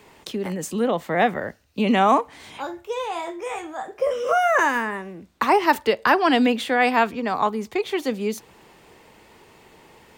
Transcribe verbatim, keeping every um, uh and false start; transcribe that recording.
cute and this little forever, you know? Okay, okay, but come on. I have to, I want to make sure I have, you know, all these pictures of you.